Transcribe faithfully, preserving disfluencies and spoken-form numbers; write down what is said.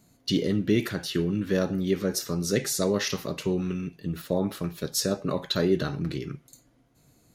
Die N B-Kationen werden jeweils von sechs Sauerstoffatomen in Form von verzerrten Oktaedern umgeben.